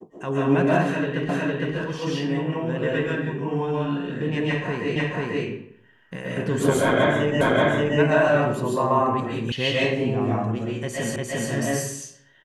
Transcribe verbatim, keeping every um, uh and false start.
او المدخل اللي بتخش منه غالبا بيكون هو البنيه التحتيه. بتوصل ازاي بقى؟ بتوصل عن طريق الشاتنج، عن طريق اس ام اس